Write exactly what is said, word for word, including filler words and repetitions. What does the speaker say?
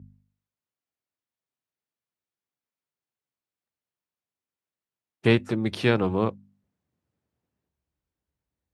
Caitlyn McKenna mu?